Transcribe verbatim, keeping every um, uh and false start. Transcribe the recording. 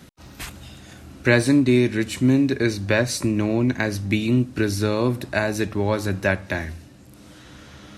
Present-day Richmond is best known as being preserved as it was at that time.